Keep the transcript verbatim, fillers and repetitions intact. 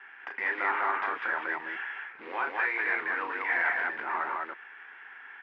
In the Hunter family, one thing that really happened to Hunter